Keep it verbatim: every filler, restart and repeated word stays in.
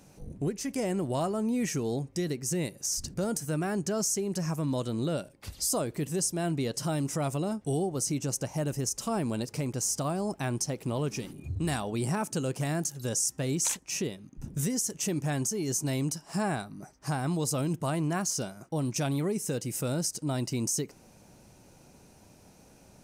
which again, while unusual, did exist. But the man does seem to have a modern look. So could this man be a time traveler, or was he just ahead of his time when it came to style and technology? Now we have to look at the space chimp. This chimpanzee is named Ham. Ham was owned by NASA on January thirty-first, nineteen sixty.